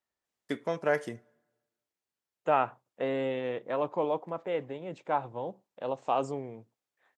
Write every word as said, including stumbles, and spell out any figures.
Tem que comprar aqui. Tá, eh, ela coloca uma pedrinha de carvão, ela faz um